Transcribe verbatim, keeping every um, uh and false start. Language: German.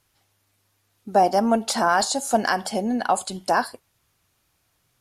Bei der Montage von Antennen auf dem Dach